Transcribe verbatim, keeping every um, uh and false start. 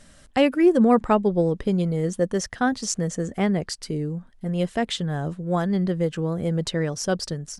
I agree the more probable opinion is that this consciousness is annexed to, and the affection of, one individual immaterial substance.